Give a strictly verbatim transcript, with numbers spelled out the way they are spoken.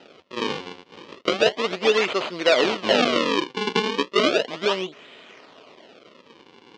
배트 비교되어 있었습니다. 이병